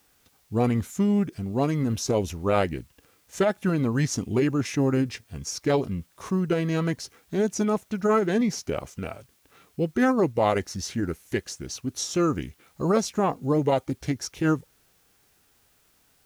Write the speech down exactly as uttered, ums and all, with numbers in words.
running food and running themselves ragged. Factor in the recent labor shortage and skeleton crew dynamics, and it's enough to drive any staff mad. Well, Bear Robotics is here to fix this with Servy, a restaurant robot that takes care of